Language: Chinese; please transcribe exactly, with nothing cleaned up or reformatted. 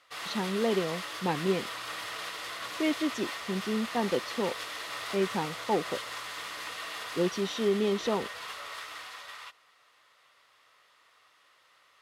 常泪流满面，对自己曾经犯的错非常后悔，尤其是念诵